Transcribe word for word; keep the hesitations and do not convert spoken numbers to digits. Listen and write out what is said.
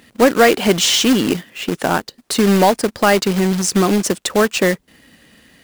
What right had she, she thought, to multiply to him his moments of torture?